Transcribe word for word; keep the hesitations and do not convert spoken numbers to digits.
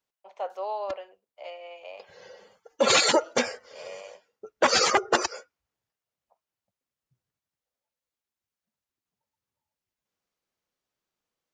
computador, é, é,